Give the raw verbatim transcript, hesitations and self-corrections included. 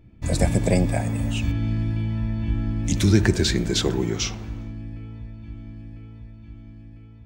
desde hace treinta años. ¿Y tú de qué te sientes orgulloso?